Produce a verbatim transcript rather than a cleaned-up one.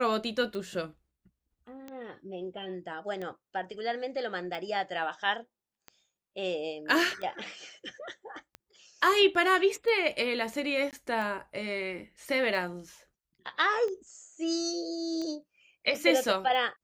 robotito tuyo? Ah, me encanta. Bueno, particularmente lo mandaría a trabajar. Eh, ah. ya. Ay, pará, ¿viste eh, la serie esta, eh, Severance? ¡Ay, sí! Es Pero eso. Para,